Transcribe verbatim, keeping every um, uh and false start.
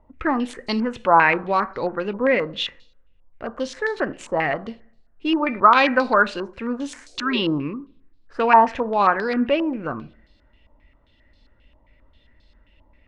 The prince and his bride walked over the bridge, but the servant said he would ride the horses through the stream so as to water and bathe them.